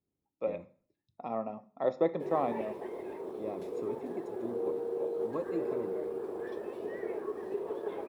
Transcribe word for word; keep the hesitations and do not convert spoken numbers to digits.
But yeah. I don't know. I respect him trying, though. Yeah, so if he gets a blue point, what they kind of